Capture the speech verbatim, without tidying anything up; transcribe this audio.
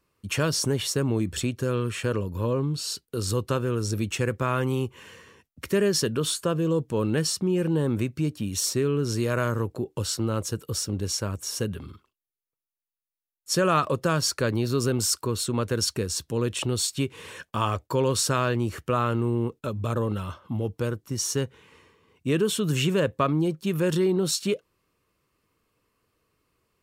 Čas, než se můj přítel Sherlock Holmes zotavil z vyčerpání, které se dostavilo po nesmírném vypětí sil z jara roku osmnáct set osmdesát sedm. Celá otázka nizozemsko-sumaterské společnosti a kolosálních plánů barona Maupertuise je dosud v živé paměti veřejnosti